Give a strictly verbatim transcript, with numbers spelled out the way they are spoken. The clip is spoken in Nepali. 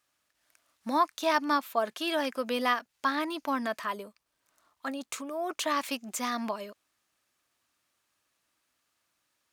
म क्याबमा फर्किरहेको बेला पानी पर्न थाल्यो अनि ठुलो ट्राफिक जाम भयो।